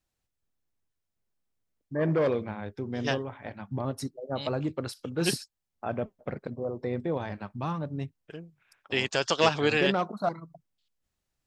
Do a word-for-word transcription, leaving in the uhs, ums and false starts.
Mendol, nah itu mendol, ya. Wah enak banget sih, apalagi pedes-pedes, ada perkedel tempe, wah enak banget nih. Jadi cocok lah. Mungkin aku sarapan.